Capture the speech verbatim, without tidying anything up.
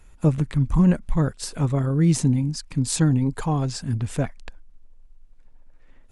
of the component parts of our reasonings concerning cause and effect.